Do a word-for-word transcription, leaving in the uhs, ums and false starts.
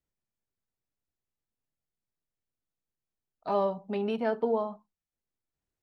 Ờ, mình đi theo tour.